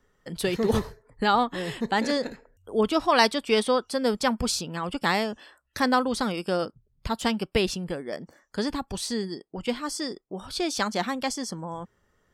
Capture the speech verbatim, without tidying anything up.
人最多然后反正就是我就后来就觉得说真的这样不行啊，我就赶快看到路上有一个他穿一个背心的人，可是他不是，我觉得他是，我现在想起来他应该是什么